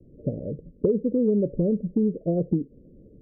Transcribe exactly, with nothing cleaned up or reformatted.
child. Basically, when the parentheses are at the